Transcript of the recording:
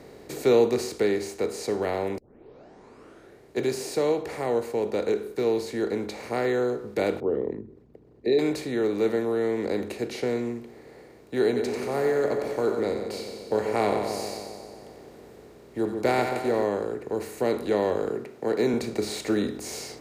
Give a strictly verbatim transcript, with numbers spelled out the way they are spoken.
fill the space that surrounds. It is so powerful that it fills your entire bedroom, into your living room and kitchen, your entire apartment or house, your backyard or front yard or into the streets.